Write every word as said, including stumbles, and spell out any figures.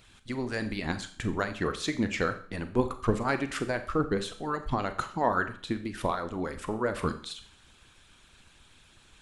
You will then be asked to write your signature in a book provided for that purpose or upon a card to be filed away for reference.